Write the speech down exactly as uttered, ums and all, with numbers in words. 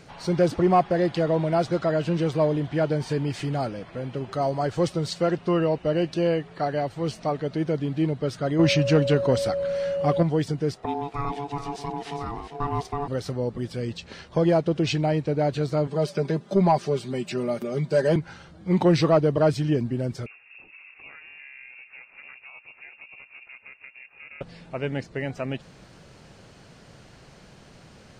Sunteți prima pereche românească care ajungeți la Olimpiadă în semifinale, pentru că au mai fost în sferturi o pereche care a fost alcătuită din Dinu Pescariu și George Cosac. Acum voi sunteți primii care ajungeți în semifinale. Vreau să vă opriți aici. Horia, totuși înainte de acesta vreau să te întreb cum a fost meciul ăla în teren, înconjurat de brazilieni, bineînțeles. Avem experiența meci.